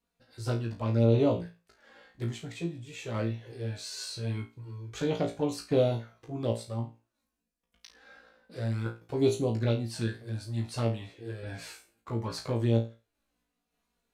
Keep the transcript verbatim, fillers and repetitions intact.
zaniedbane rejony. Gdybyśmy chcieli dzisiaj z, przejechać Polskę północną, powiedzmy od granicy z Niemcami w Kołbaskowie,